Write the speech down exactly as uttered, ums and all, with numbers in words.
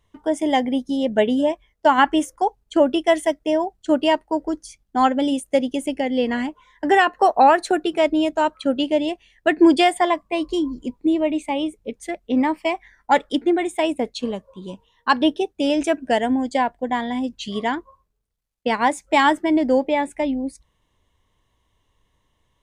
आपको ऐसे लग रही कि ये बड़ी है तो आप इसको छोटी कर सकते हो। छोटी आपको कुछ नॉर्मली इस तरीके से कर लेना है। अगर आपको और छोटी करनी है तो आप छोटी करिए, बट मुझे ऐसा लगता है कि इतनी बड़ी साइज़ इट्स इनफ है और इतनी बड़ी साइज़ अच्छी लगती है। आप देखिए तेल जब गर्म हो जाए आपको डालना है जीरा, प्याज। प्याज मैंने दो प्याज का यूज़